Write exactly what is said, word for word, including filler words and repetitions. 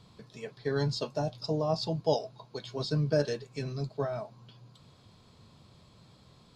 with the appearance of that colossal bulk which was embedded in the ground.